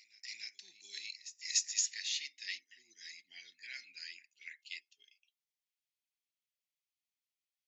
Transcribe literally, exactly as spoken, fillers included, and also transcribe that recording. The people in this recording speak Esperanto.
En la tuboj estis kaŝitaj pluraj malgrandaj raketoj.